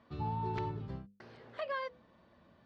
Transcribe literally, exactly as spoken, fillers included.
Hi guys!